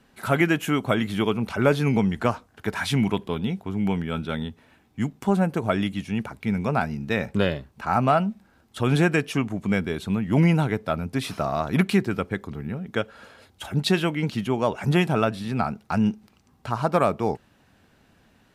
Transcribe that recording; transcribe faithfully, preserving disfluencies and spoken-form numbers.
가계대출 관리 기조가 좀 달라지는 겁니까? 이렇게 다시 물었더니 고승범 위원장이 육 퍼센트 관리 기준이 바뀌는 건 아닌데 네. 다만 전세대출 부분에 대해서는 용인하겠다는 뜻이다. 이렇게 대답했거든요. 그러니까 전체적인 기조가 완전히 달라지진 않, 않다 하더라도